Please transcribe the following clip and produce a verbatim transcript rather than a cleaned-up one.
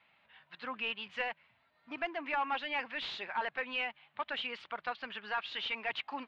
w drugiej lidze. Nie będę mówiła o marzeniach wyższych, ale pewnie po to się jest sportowcem, żeby zawsze sięgać ku